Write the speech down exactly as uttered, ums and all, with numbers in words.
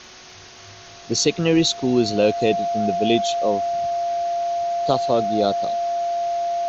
The secondary school is located in the village of Tafaigata.